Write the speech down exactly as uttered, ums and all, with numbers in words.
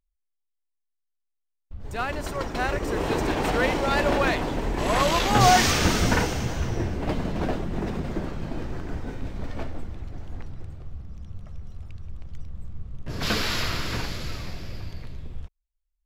Dinosaur paddocks are just a train ride away. All aboard!